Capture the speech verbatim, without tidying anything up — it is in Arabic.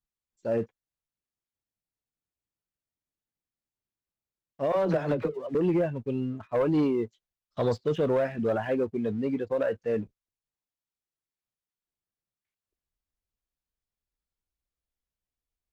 ساعتها. اه، ده احنا ك... بقول لك ايه، احنا كنا حوالي خمستاشر واحد ولا حاجه، كنا بنجري طالع التالت.